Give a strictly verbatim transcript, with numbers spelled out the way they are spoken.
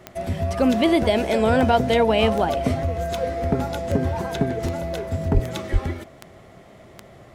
to come visit them and learn about their way of life.